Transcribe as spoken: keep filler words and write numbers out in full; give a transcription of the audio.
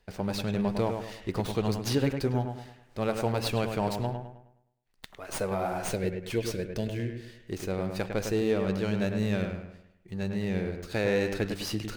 la formation Elementor et qu'on se relance directement dans la formation référencement, bah, ça va, ça va être dur, ça va être tendu et ça va me faire passer, on va dire, une année, euh, une année euh, très, très difficile,